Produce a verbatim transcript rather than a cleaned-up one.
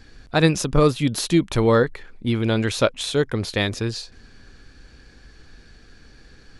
I didn't suppose you'd stoop to work, even under such circumstances.